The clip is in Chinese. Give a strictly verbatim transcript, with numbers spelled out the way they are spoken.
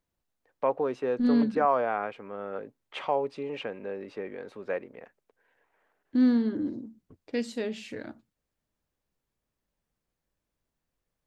包括一些宗嗯教呀、什么超精神的一些元素在里面。嗯，这确实。